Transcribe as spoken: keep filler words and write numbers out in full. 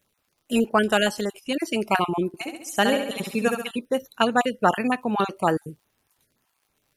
En cuanto a las elecciones en Cadamonte, sale elegido Felipe Álvarez Barrena como alcalde.